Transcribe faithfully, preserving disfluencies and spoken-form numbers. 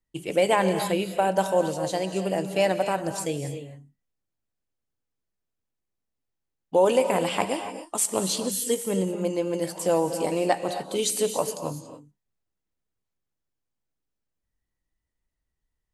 يبقى بعيد عن الخفيف بقى ده خالص، عشان الجيوب الأنفية أنا بتعب نفسيا. بقول لك على حاجة، أصلا شيل الصيف من من من اختياراتي، يعني لا ما تحطيش صيف أصلا.